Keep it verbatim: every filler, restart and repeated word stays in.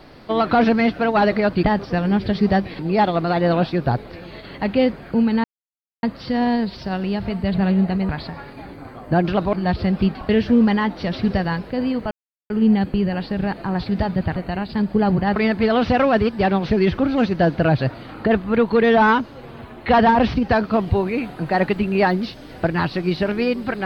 La cosa més preuada que jo tinc de la nostra ciutat i ara la medalla de la ciutat. Aquest homenatge se li ha fet des de l'Ajuntament de Terrassa. Doncs l'ha sentit, però és un homenatge ciutadà. Què diu Paulina Pi de la Serra a la ciutat de Terrassa? Han col·laborat. Paulina Pi de la Serra ho ha dit ja en el seu discurs a la ciutat de Terrassa, que procurarà quedar-s'hi tant com pugui, encara que tingui anys, per anar a seguir servint, per anar